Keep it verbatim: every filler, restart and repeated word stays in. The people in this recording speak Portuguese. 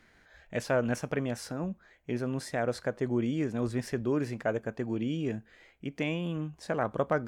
Essa, nessa premiação, eles anunciaram as categorias, né, os vencedores em cada categoria, e tem, sei lá, propaganda